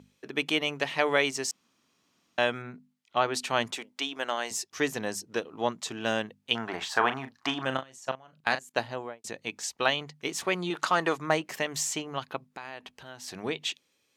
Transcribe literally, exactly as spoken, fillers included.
at the beginning, the Hellraiser, um, I was trying to demonize prisoners that want to learn English. So when you demonize someone, as the Hellraiser explained, it's when you kind of make them seem like a bad person, which